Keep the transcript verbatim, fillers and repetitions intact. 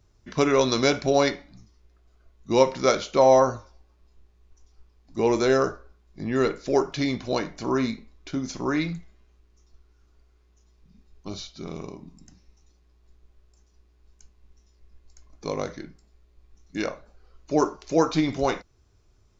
put it on the midpoint, go up to that star, go to there, and you're at fourteen point three two three. Let's, uh, I thought I could, yeah, fourteen point